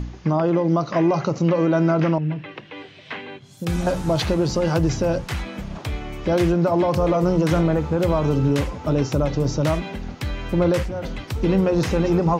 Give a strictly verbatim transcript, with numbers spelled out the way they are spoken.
nail olmak, Allah katında övülenlerden olmak. Yine başka bir sahih hadiste yeryüzünde Allah-u Teala'nın gezen melekleri vardır diyor Aleyhisselatü Vesselam. Bu melekler ilim meclislerine, ilim halk